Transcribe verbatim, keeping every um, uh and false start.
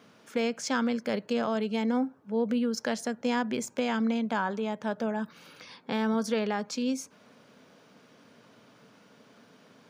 Flex शामिल करके oregano वो भी यूज़ कर सकते हैं आप। इस पे हमने डाल दिया था थोड़ा मोज़रेला चीज़।